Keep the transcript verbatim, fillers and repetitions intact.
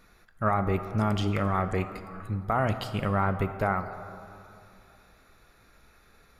Arabic, Naji Arabic, and Baraki Arabic Dal.